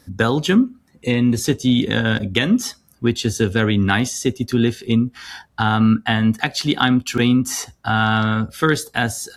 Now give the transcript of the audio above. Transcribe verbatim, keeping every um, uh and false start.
Belgium, in the city uh, Ghent, which is a very nice city to live in. Um, and actually, I'm trained uh, first as